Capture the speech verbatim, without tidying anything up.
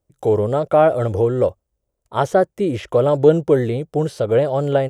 Corona काळ अणभवल्लो. आसात तीं इश्कोलां बंद पडलीं पूण सगळें ऑनलायन